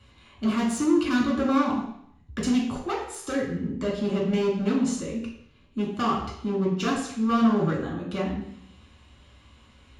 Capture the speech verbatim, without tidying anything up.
and had soon counted them all, but to be quite certain that he had made no mistake, he thought he would just run over them again.